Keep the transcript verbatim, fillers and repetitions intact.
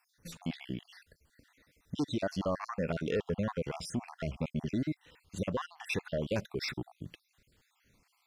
یکی از یاران رایع به نام رسول رحمانی زبان شکایت گشود.